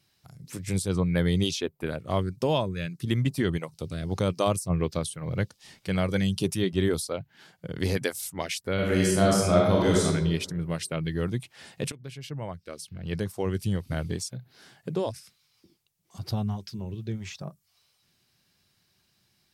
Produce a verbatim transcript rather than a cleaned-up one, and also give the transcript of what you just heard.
Bütün sezonun emeğini işlettiler. Abi doğal yani, pilin bitiyor bir noktada. Yani bu kadar darsan rotasyon olarak. Kenardan Nketiah giriyorsa bir hedef maçta. Reis Nelson'a kalıyorsan hani geçtiğimiz maçlarda gördük. E çok da şaşırmamak lazım. Yani yedek forvetin yok neredeyse. E doğal. Atahan Altınordu demişti.